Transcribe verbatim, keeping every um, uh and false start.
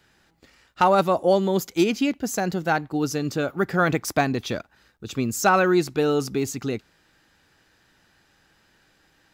However, almost eighty-eight percent of that goes into recurrent expenditure, which means salaries, bills, basically